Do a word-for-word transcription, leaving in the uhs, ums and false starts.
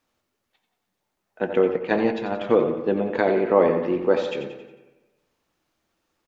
A doedd y caniatâd hwn ddim yn cael ei roi yn ddigwestiwn.